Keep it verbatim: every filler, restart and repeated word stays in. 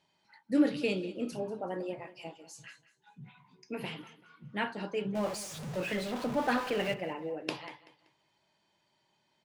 dumarkeeni inta ugu badan iyaga careless ah ma fahmi naagtu haday moors qurxinayso horta bada halkii laga galaayo waa maxay